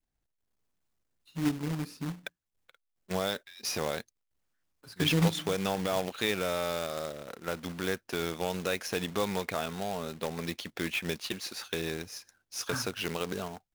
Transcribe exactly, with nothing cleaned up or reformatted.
qui est bon aussi. Ouais, c'est vrai. Parce que je pense, ouais, non, mais en vrai, la, la doublette euh, Van Dijk Saliba, moi, carrément, euh, dans mon équipe Ultimate Team, ce serait, ce serait ça que j'aimerais bien. Hein.